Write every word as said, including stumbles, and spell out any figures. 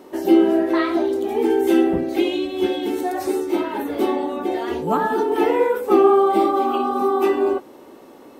Wonderful.